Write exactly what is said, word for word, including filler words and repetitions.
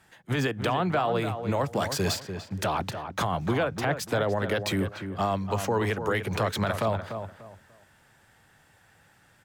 Visit Don Valley North Lexus dot com. We got a text that I want to get to um, before we hit a break and talk some N F L.